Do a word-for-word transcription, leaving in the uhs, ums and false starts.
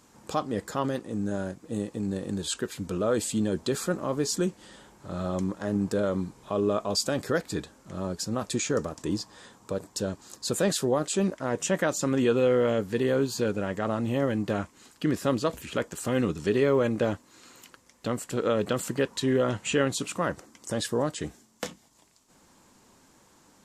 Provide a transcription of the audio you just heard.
pop me a comment in the in the in the description below if you know different, obviously, um, and um, I'll uh, I'll stand corrected because uh, I'm not too sure about these. But uh, so thanks for watching. Uh, check out some of the other uh, videos uh, that I got on here, and uh, give me a thumbs up if you like the phone or the video, and uh, don't uh, don't forget to uh, share and subscribe. Thanks for watching.